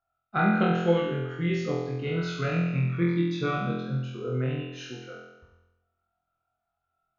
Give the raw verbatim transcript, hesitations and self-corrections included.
Uncontrolled increase of the game's rank can quickly turn it into a manic shooter.